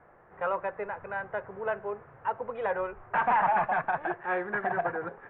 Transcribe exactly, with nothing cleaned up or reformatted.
Kalau kata nak kena hantar ke bulan pun, aku pergilah Dul. Hai, benar-benar Dul.